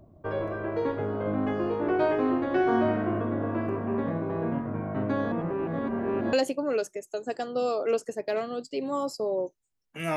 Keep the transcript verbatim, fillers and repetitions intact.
Así como los que están sacando, los que sacaron últimos o... No,